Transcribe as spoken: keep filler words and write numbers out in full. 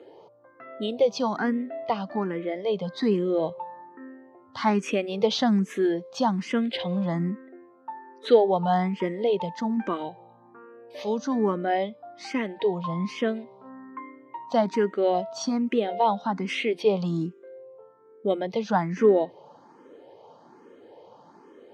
您的救恩大过了人类的罪恶，派遣您的圣子降生成人，做我们人类的中保，扶助我们善度人生。在这个千变万化的世界里，我们的软弱